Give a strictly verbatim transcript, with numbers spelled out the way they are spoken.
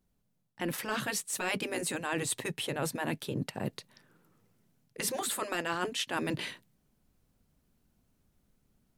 Ein flaches, zweidimensionales Püppchen aus meiner Kindheit. Es muss von meiner Hand stammen.